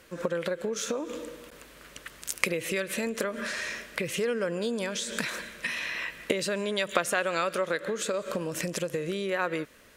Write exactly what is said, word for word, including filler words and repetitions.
Por el recurso creció el centro, crecieron los niños, esos niños pasaron a otros recursos como centros de día,